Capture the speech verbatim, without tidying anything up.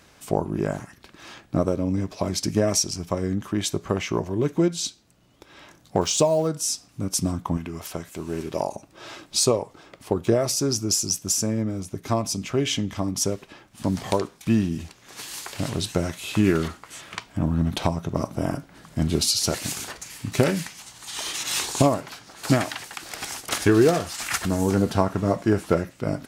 for react. Now that only applies to gases. If I increase the pressure over liquids or solids, that's not going to affect the rate at all. So for gases, this is the same as the concentration concept from part B. That was back here, and we're going to talk about that in just a second. Okay? All right. Now, here we are. Now we're going to talk about the effect that